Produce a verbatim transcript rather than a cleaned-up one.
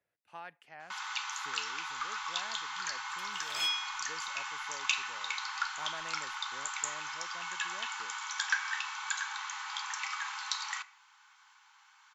podcast series, and we're glad that you have tuned in to this episode today. Hi, my name is Brent Van Hook. I'm the director.